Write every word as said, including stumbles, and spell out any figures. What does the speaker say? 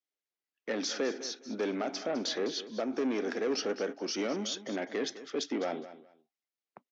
Els fets del maig francès van tenir greus repercussions en aquest festival.